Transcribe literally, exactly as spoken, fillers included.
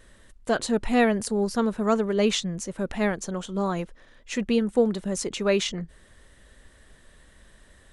that her parents or some of her other relations, if her parents are not alive, should be informed of her situation.